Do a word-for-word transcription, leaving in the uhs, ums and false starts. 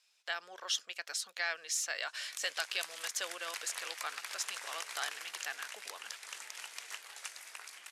tämä murros, mikä tässä on käynnissä, ja sen takia mun mielestä se uuden opiskelu kannattaisi niin kuin aloittaa ennemminkin tänään kuin huomenna.